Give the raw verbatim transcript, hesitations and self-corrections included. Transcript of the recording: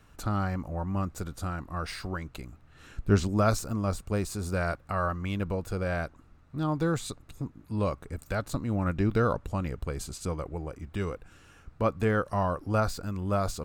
time or months at a time are shrinking. There's less and less places that are amenable to that. Now, there's, look, if that's something you want to do, there are plenty of places still that will let you do it. But there are less and less